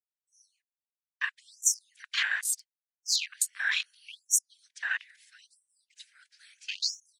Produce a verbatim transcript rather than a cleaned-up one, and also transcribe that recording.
Happens in the past. She was nine years old daughter fighting with road plantation.